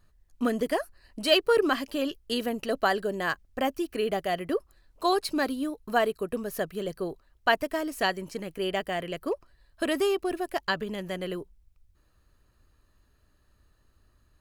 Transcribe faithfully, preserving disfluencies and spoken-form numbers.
ముందుగా, జైపూర్ మహఖేల్ ఈవెంట్లో పాల్గొన్న ప్రతి క్రీడాకారుడు, కోచ్ మరియు వారి కుటుంబ సభ్యులకు, పతకాలు సాధించిన క్రీడాకారులకు హృదయపూర్వక అభినందనలు.